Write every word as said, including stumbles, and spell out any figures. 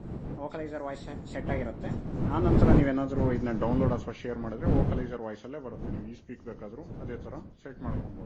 Vocalizer voice set ಆಗಿರುತ್ತೆ. ಆ ನಂತರ ನೀವೇನಾದರೂ ಇದನ್ನ ಡೌನ್ಲೋಡ್ ಅಥವಾ ಶೇರ್ ಮಾಡಿದ್ರೆ ವೋಕಲೈಸರ್ ವಾಯ್ಸಲ್ಲೇ ಬರುತ್ತೆ. ನೀವು ಈ ಸ್ಪೀಕ್ ಬೇಕಾದರೂ ಅದೇ ಥರ ಸೆಟ್ ಮಾಡ್ಕೊಬೋದು.